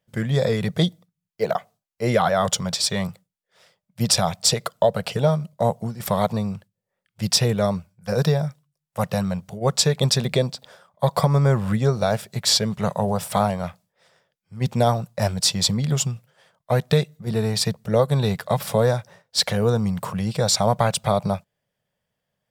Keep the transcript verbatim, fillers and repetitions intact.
bølge af A D B eller A I-automatisering. Vi tager tech op af kælderen og ud i forretningen. Vi taler om, hvad det er, hvordan man bruger tech intelligent og kommer med real-life eksempler og erfaringer. Mit navn er Mathias Emiliussen, og i dag vil jeg læse et blogindlæg op for jer, skrevet af min kollega og samarbejdspartner